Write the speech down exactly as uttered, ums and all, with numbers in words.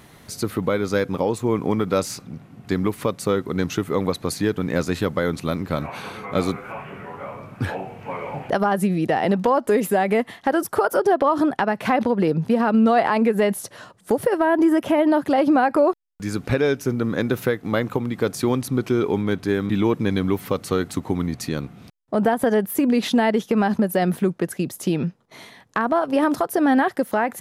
Für beide Seiten rausholen, ohne dass dem Luftfahrzeug und dem Schiff irgendwas passiert und er sicher bei uns landen kann. Also da war sie wieder, eine Borddurchsage. Hat uns kurz unterbrochen, aber kein Problem. Wir haben neu angesetzt. Wofür waren diese Kellen noch gleich, Marco? Diese Pedals sind im Endeffekt mein Kommunikationsmittel, um mit dem Piloten in dem Luftfahrzeug zu kommunizieren. Und das hat er ziemlich schneidig gemacht mit seinem Flugbetriebsteam. Aber wir haben trotzdem mal nachgefragt,